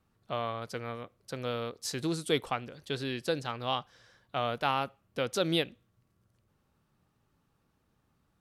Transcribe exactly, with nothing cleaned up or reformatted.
呃整个整个尺度是最宽的，就是正常的话，呃大家的正面